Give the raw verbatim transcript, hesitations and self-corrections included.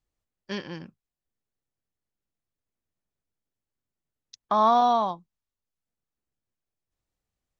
嗯嗯，哦，